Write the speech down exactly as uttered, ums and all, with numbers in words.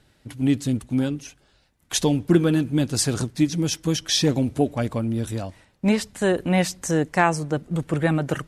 muito bonitos em documentos, que estão permanentemente a ser repetidos, mas depois que chegam um pouco à economia real. Neste, neste caso da, do programa de